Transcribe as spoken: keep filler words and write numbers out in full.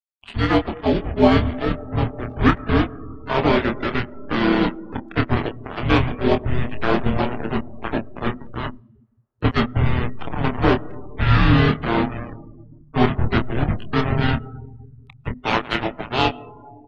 Schneller aufräumen, aber jetzt ehrlich, äh, anderen Orten, die da so machen, also, stattdessen kann man halt viel, ähm, und der Boden ständig, und da gleich auch mal nach,